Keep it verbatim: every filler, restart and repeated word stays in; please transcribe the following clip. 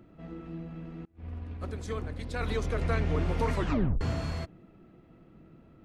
Atención, aquí Charlie Oscar Tango, el motor falló.